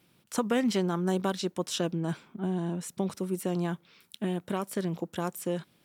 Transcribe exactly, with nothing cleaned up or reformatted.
co będzie nam najbardziej potrzebne z punktu widzenia pracy, rynku pracy,